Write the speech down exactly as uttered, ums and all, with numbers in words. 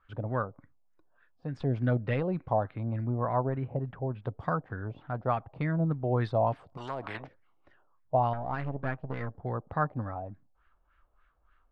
was going to work. Since there's no daily parking and we were already headed towards departures, I dropped Karen and the boys off with the luggage while I headed back to the airport park and ride.